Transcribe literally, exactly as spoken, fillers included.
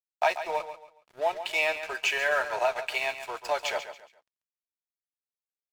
I thought one can per chair and we'll have a can for a touch-up.